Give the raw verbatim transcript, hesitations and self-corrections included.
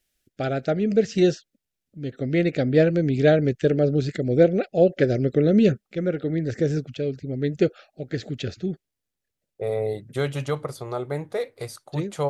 para también ver si es, me conviene cambiarme, migrar, meter más música moderna o quedarme con la mía. ¿Qué me recomiendas? ¿Qué has escuchado últimamente o qué escuchas tú? Eh, yo, yo, yo personalmente ¿Sí? escucho